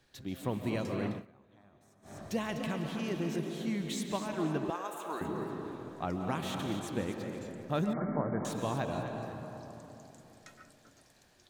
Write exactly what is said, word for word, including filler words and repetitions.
to be from the other end. Dad, come here, there's a huge spider in the bathroom. I rush to inspect, only to find a spider